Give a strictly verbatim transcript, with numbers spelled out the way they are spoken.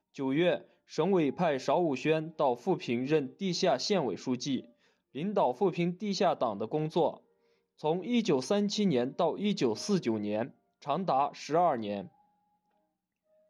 九月，省委派邵武轩到富平任地下县委书记，领导富平地下党的工作。从一九三七年到一九四九年，长达十二年。